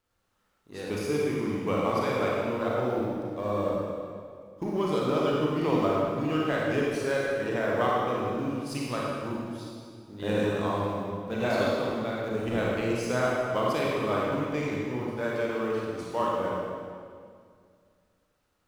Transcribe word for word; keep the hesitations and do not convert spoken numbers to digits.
Yeah. specifically, but I'm saying, like, you know, that whole, uh who was another group, you know, like, New York had Dipset, they had Robert W. Luke, seemed like groups, and, Yeah. um, you But that's have what's coming back and then you have A$AP, but I'm saying for, like, who do you think influenced that generation to spark that?